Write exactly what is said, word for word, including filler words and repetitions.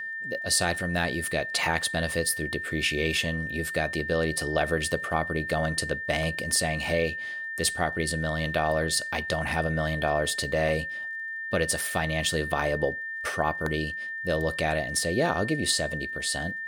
Aside from that, you've got tax benefits through depreciation. You've got the ability to leverage the property, going to the bank and saying, hey, this property is a million dollars. I don't have a million dollars today, but it's a financially viable property. They'll look at it and say, yeah, I'll give you seventy percent.